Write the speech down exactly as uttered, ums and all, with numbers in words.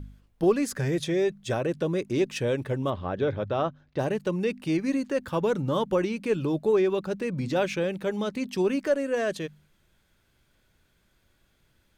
Police કહે છે, જ્યારે તમે એક શયનખંડમાં હાજર હતા ત્યારે તમને કેવી રીતે ખબર ન પડી કે લોકો એ વખતે બીજા શયનખંડમાંથી ચોરી કરી રહ્યા છે?